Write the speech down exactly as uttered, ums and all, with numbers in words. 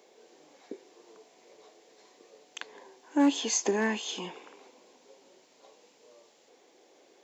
ахи страхи